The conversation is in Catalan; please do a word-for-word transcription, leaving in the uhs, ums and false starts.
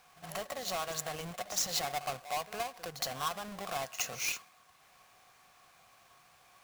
De tres hores de lenta passejada pel poble, tots anaven borratxos.